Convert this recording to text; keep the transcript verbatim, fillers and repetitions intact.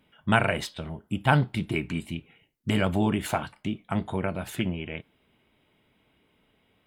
ma restano i tanti debiti dei lavori fatti ancora da finire.